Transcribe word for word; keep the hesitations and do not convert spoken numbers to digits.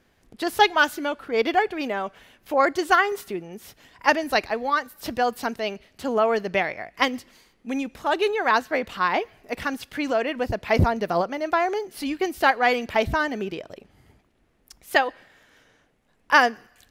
Just like Massimo created Arduino for design students, Eben's like, I want to build something to lower the barrier. And when you plug in your Raspberry Pi, it comes preloaded with a Python development environment, so you can start writing Python immediately. So um,